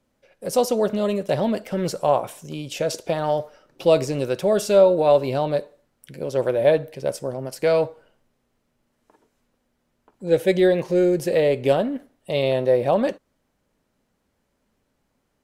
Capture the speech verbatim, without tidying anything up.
It's also worth noting that the helmet comes off. The chest panel plugs into the torso while the helmet goes over the head, because that's where helmets go. The figure includes a gun and a helmet.